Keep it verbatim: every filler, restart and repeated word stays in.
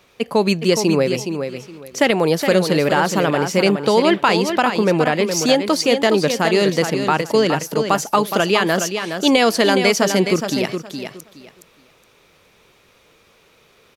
COVID diecinueve. Ceremonias fueron celebradas al amanecer en todo el país para conmemorar el ciento siete aniversario del desembarco de las tropas australianas y neozelandesas en Turquía.